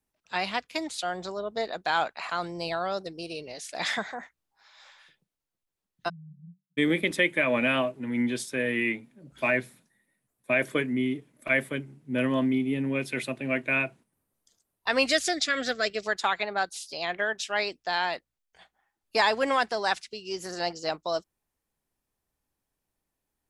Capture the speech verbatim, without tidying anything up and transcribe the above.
I had concerns a little bit about how narrow the meeting is there. Maybe we can take that one out and we can just say five, five foot me, five foot minimum median widths or something like that. I mean, just in terms of like, if we're talking about standards, right? That, yeah, I wouldn't want the left to be used as an example of